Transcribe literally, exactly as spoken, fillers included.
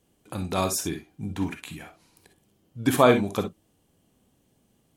انداز سے دور کیا۔ دفاع مقدس